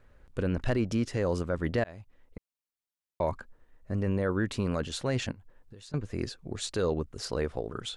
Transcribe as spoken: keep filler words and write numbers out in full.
but in the petty details of every day, in talk, and in their routine legislation, their sympathies were still with the slaveholders.